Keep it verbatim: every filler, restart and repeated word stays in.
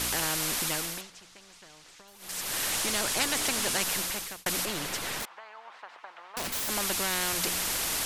um, you know, meaty things, they'll frogs, you know, anything that they can pick up and eat. They also spend a lot of time on the ground